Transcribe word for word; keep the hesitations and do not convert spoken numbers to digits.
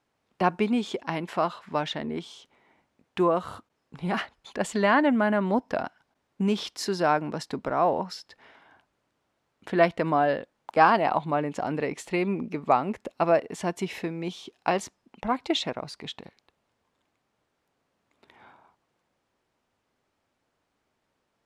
Da bin ich einfach wahrscheinlich durch, ja, das Lernen meiner Mutter, nicht zu sagen, was du brauchst, vielleicht einmal gerne auch mal ins andere Extrem gewankt, aber es hat sich für mich als praktisch herausgestellt.